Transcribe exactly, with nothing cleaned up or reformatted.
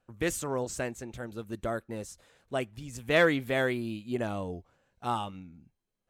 visceral sense in terms of the darkness, like these very, very, you know, um,